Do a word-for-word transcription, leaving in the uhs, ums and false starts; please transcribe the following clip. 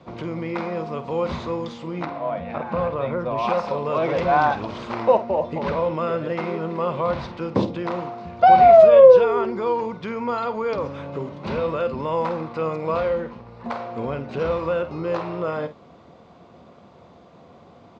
To me is a voice so sweet. Oh, yeah. I thought I heard the awesome. shuffle of angels. Oh, he called my yeah. name and my heart stood still. When he said, John, go do my will. Go tell that long-tongued liar. Go and tell that midnight